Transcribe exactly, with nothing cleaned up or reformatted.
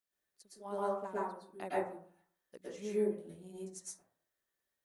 to wildflowers everywhere, luxuriantly in its